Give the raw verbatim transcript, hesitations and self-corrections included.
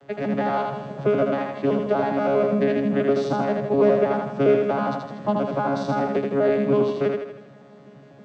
And now, for the vacuum dynamo and getting rid of side, way down third last. On the far side, the grade will strip.